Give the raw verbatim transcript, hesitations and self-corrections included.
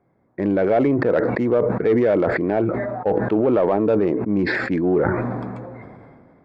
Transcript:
En la gala interactiva previa a la final, obtuvo la banda de Miss Figura.